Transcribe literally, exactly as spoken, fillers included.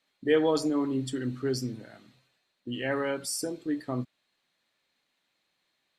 There was no need to imprison him; the Arabs simply confiscated